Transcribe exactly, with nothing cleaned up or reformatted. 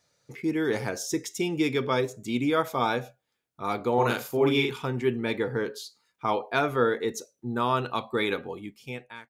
computer. It has sixteen gigabytes D D R five, uh, going at forty-eight hundred megahertz. However, it's non-upgradable. You can't act